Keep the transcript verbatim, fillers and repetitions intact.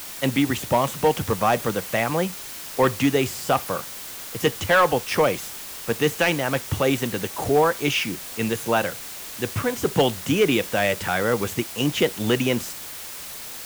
and be responsible to provide for their family? Or do they suffer? It's a terrible choice, but this dynamic plays into the core issue in this letter. The principal deity of Thyatira was the ancient Lydian